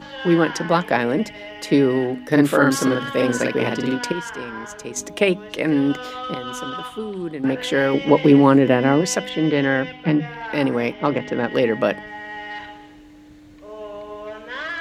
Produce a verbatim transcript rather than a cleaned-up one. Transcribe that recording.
We went to Block Island to confirm some of the things, like we had to do tastings, taste the cake and and some of the food and make sure what we wanted at our reception dinner. And anyway, I'll get to that later, but